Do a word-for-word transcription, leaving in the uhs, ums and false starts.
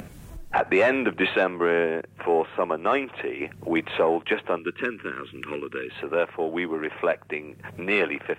At the end of December for summer ninety, we'd sold just under ten thousand holidays, so therefore we were reflecting nearly